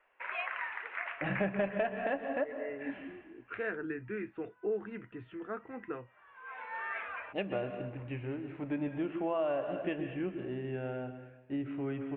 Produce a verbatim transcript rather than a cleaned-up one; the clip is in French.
Et, frère, les deux, ils sont horribles. Qu'est-ce que tu me racontes là? Eh ben, c'est le but du jeu. Il faut donner deux choix hyper durs et, euh, et il faut, il faut